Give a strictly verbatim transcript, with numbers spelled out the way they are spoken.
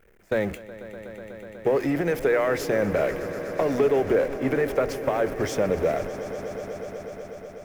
think, well, even if they are sandbagged, a little bit, even if that's five percent of that,